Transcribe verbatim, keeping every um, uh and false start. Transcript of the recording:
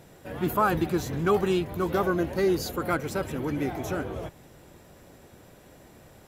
It'd be fine because nobody, no government pays for contraception. It wouldn't be a concern.